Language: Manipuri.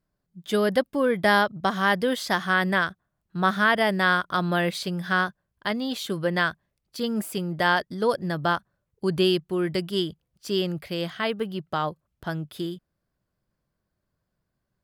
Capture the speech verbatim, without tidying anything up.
ꯖꯣꯙꯄꯨꯔꯗ ꯕꯍꯥꯗꯨꯔ ꯁꯥꯍꯅ ꯃꯍꯥꯔꯥꯅꯥ ꯑꯃꯔ ꯁꯤꯡꯍ ꯑꯅꯤꯁꯨꯕꯅ ꯆꯤꯡꯁꯤꯡꯗ ꯂꯣꯠꯅꯕ ꯎꯗꯦꯄꯨꯔꯗꯒꯤ ꯆꯦꯟꯈ꯭ꯔꯦ ꯍꯥꯏꯕꯒꯤ ꯄꯥꯎ ꯐꯪꯈꯤ꯫